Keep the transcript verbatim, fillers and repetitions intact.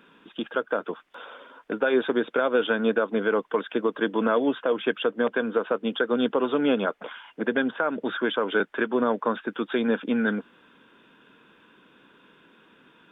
traktatów. Zdaję sobie sprawę, że niedawny wyrok polskiego Trybunału stał się przedmiotem zasadniczego nieporozumienia. Gdybym sam usłyszał, że Trybunał Konstytucyjny w innym